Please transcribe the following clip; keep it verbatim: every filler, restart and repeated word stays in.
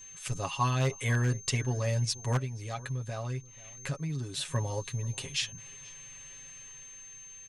For the high, arid tablelands bordering the Yakima Valley cut me loose from all communication.